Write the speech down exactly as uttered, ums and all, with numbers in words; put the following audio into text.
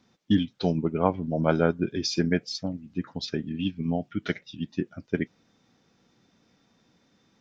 Il tombe gravement malade et ses médecins lui déconseillent vivement toute activité intellectuelle.